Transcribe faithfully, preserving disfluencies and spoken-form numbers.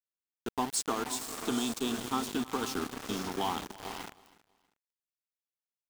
The pump starts to maintain constant pressure in the line.